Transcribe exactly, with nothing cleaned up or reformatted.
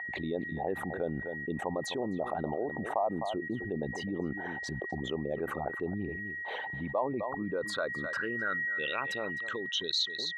Klienten helfen können, Informationen nach einem roten Faden zu implementieren, sind umso mehr gefragt denn je. Die Baulig-Brüder zeigen Trainern, Beratern, Coaches und